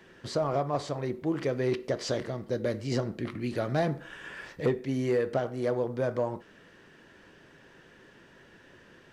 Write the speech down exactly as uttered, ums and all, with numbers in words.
Ça, en ramassant les poules qui avaient quatre cinq ans, peut-être ben dix ans de plus que lui quand même, et puis euh, par y avoir bu un banc.